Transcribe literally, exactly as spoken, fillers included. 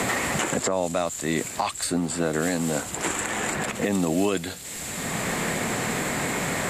It's all about the auxins that are in the in the wood.